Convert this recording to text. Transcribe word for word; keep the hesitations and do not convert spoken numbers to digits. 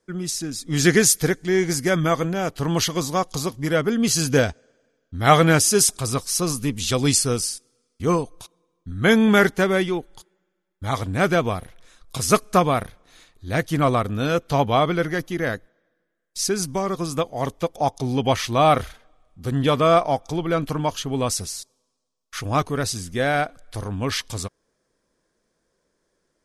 Білмейсіз, өзіңіз тіріклігіңізге мағына, тұрмышыңызға қызық бере білмейсіз де, мағынасыз, қызықсыз деп жылайсыз. Жоқ, мың мәртебе жоқ. Мағына да бар, қызық та бар, ләкин аларны таба білерге керек. Сіз барығызда артық ақыллы башлар, дүнияда ақыл белән тұрмақшы боласыз. Шуңа күрә сезгә тұрмыш қызық.